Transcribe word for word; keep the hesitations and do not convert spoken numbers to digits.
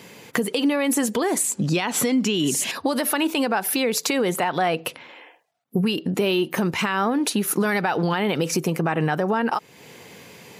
Because ignorance is bliss. Yes, indeed. Well, the funny thing about fears, too, is that, like, we they compound. You learn about one and it makes you think about another one.